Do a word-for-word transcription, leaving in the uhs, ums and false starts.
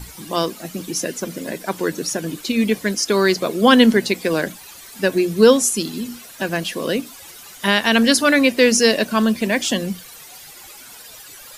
well, I think you said something like upwards of seventy-two different stories, but one in particular that we will see eventually. Uh, and I'm just wondering if there's a, a common connection